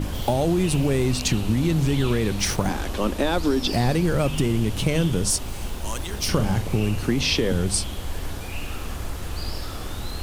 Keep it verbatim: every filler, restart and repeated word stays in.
Always ways to reinvigorate a track. On average, adding or updating a canvas on your track will increase shares